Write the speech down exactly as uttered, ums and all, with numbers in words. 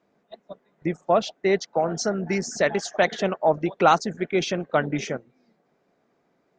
The first stage concerns the satisfaction of the classification condition.